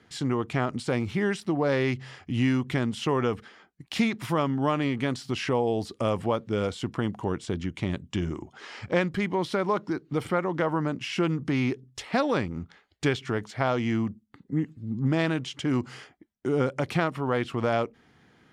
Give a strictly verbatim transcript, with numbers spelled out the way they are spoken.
into account and saying, here's the way you can sort of keep from running against the shoals of what the Supreme Court said you can't do. And people said, look, the, the federal government shouldn't be telling districts how you manage to uh, account for race without